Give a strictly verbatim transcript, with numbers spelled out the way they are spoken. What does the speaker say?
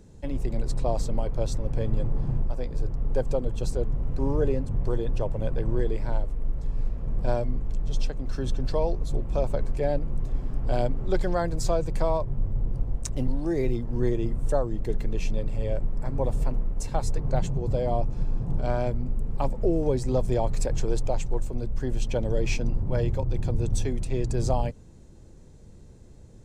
Anything in its class, in my personal opinion. I think it's a, they've done a, just a brilliant, brilliant job on it. They really have. Um, just checking cruise control. It's all perfect again. Um, looking around inside the car, in really, really very good condition in here, and what a fantastic dashboard they are. Um, I've always loved the architecture of this dashboard from the previous generation, where you got the kind of the two-tier design.